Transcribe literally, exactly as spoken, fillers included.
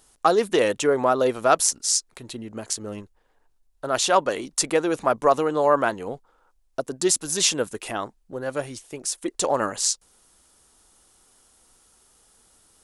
"I lived there during my leave of absence," continued Maximilian, "and I shall be, together with my brother-in-law Emmanuel, at the disposition of the Count whenever he thinks fit to honour us."